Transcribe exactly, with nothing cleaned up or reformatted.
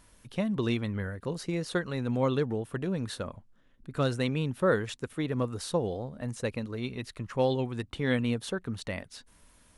If you can believe in miracles, he is certainly the more liberal for doing so, because they mean first the freedom of the soul, and secondly its control over the tyranny of circumstance.